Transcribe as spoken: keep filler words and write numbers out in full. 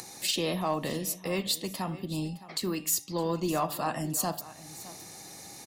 shareholders urged the company to explore the offer and subsequently